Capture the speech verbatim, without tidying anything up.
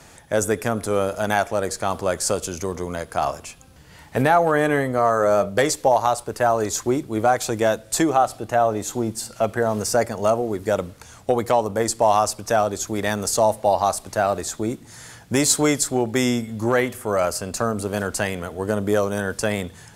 as they come to a, an athletics complex such as Georgia Gwinnett College. And now we're entering our uh, baseball hospitality suite. We've actually got two hospitality suites up here on the second level. We've got a, what we call the baseball hospitality suite and the softball hospitality suite. These suites will be great for us in terms of entertainment. We're going to be able to entertain